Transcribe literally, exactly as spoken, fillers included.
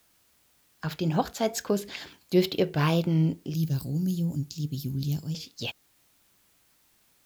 Auf den Hochzeitskuss dürft ihr beiden, lieber Romeo und liebe Julia, euch jetzt